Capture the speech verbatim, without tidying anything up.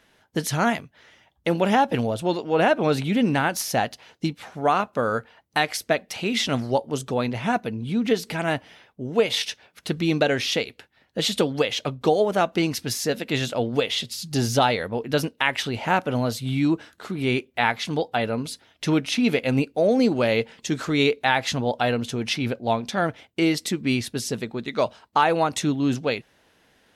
the time. And what happened was, well, what happened was you did not set the proper expectation of what was going to happen. You just kind of wished to be in better shape. That's just a wish. A goal without being specific is just a wish. It's a desire, but it doesn't actually happen unless you create actionable items to achieve it. And the only way to create actionable items to achieve it long term is to be specific with your goal. I want to lose weight.